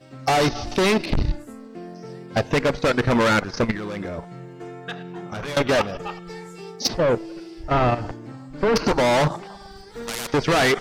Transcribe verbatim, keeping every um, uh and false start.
I think, I think I'm starting to come around to some of your lingo. I think I'm getting it. So, uh, first of all, I got this right.